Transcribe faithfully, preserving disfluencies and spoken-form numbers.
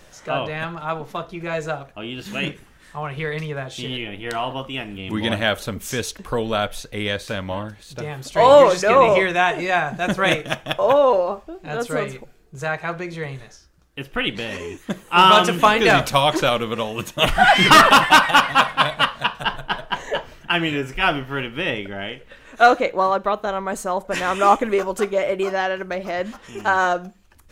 Goddamn, oh. I will fuck you guys up. Oh, you just wait. I want to hear any of that shit. You're going to hear all about the end game. We're going to have some fist prolapse A S M R stuff. Damn straight. Oh, You're just no. going to hear that. Yeah, that's right. oh. That's that right. Sounds... Zach, how big's your anus? It's pretty big. We're um, about to find out. He talks out of it all the time. I mean, it's got to be pretty big, right? Okay, well, I brought that on myself, but now I'm not going to be able to get any of that out of my head. Um,